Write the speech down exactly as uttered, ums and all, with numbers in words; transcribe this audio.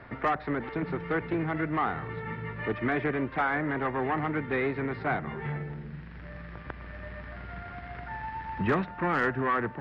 approximate distance of thirteen hundred miles, which measured in time meant over one hundred days in the saddle. Just prior to our departure,